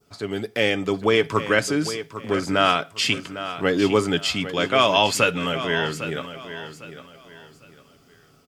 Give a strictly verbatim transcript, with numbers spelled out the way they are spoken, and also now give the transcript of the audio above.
And, and the way it progresses way it progresses was not cheap, was not right? Cheap, it wasn't a cheap, right? like, oh, all of a sudden, like, we're, you know,